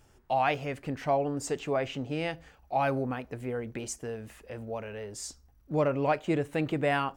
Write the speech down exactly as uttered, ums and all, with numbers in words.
I have control in the situation here, I will make the very best of, of what it is. What I'd like you to think about